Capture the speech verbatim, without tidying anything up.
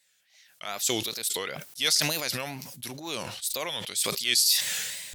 а, всю вот эту историю. Если мы возьмем другую сторону, то есть вот есть